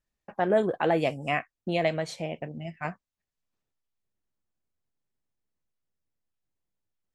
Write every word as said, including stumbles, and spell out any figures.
ตะเลิกษ์หรืออะไรอย่างเงี้ยมีอะไรมาแชร์กันไหมคะ